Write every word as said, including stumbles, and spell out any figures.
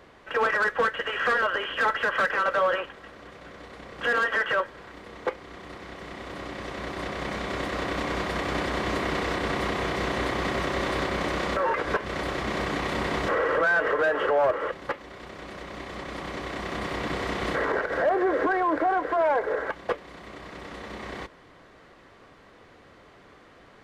Your way to report to the front of the structure for accountability. zero nine zero two. Command from engine one. Engine three, Lieutenant Frank.